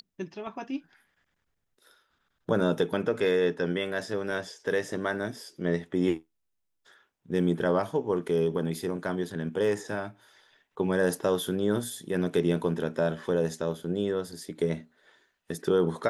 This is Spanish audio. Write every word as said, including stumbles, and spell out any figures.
del trabajo a ti? Bueno, te cuento que también hace unas tres semanas me despedí de mi trabajo porque, bueno, hicieron cambios en la empresa. Como era de Estados Unidos, ya no querían contratar fuera de Estados Unidos, así que estuve buscando.